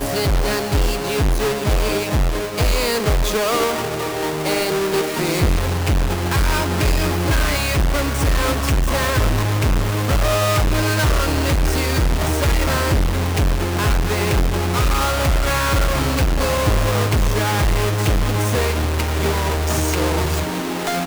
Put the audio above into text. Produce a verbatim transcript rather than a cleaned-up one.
I need you to hear and don't show anything. I've been flying from town to town, from London to Taiwan. I've been all around the world trying to protect your soul.